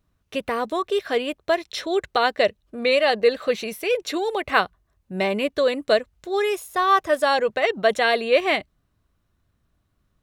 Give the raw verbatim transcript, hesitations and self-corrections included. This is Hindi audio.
किताबों की खरीद पर छूट पाकर मेरा दिल खुशी से झूम उठा। मैंने तो इन पर पूरे सात हजार रुपए बचा लिए हैं!